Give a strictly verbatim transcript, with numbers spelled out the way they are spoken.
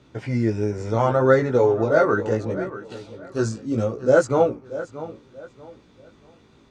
if he is exonerated or whatever the case may be, because you know that's going.